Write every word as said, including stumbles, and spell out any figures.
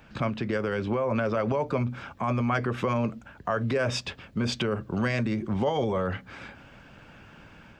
come together as well. And as I welcome on the microphone our guest, Mister Randy Voller.